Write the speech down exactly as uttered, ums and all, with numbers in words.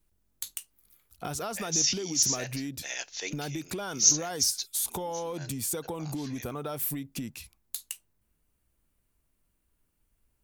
As Arsenal they play with Madrid, now Declan Rice scored the second goal with another free kick.